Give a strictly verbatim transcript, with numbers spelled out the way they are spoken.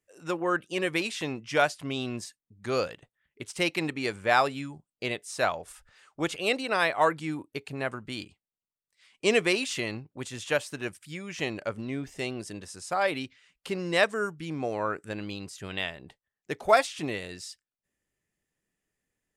the word innovation just means good. It's taken to be a value in itself, which Andy and I argue it can never be. Innovation, which is just the diffusion of new things into society, can never be more than a means to an end. The question is,